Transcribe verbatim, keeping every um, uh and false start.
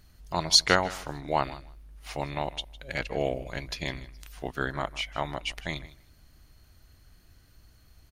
On a scale from one for not at all and ten for very much, how much pain?